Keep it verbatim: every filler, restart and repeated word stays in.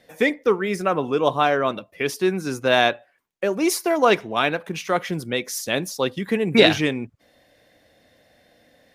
I think the reason I'm a little higher on the Pistons is that at least their like lineup constructions make sense. Like you can envision